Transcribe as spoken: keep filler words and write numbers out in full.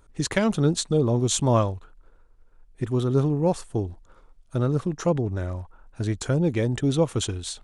His countenance no longer smiled. It was a little wrathful, and a little troubled now, as he turned again to his officers.